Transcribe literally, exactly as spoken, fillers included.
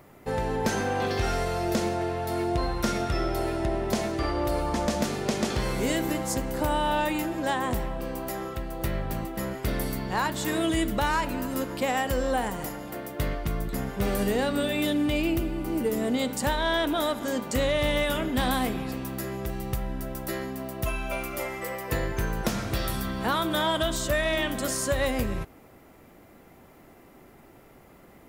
If it's a car you like, I'd surely buy you a Cadillac. Whatever you need, any time of the day or night. I'm not ashamed to say